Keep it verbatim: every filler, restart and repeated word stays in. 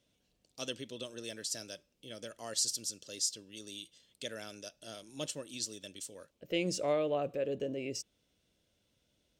other people don't really understand that, you know, there are systems in place to really get around that uh, much more easily than before. Things are a lot better than they used to.